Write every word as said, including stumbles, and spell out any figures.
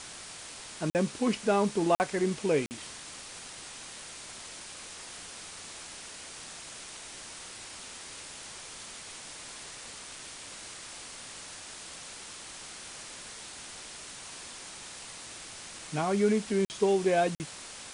and then push down to lock it in place. Now you need to install the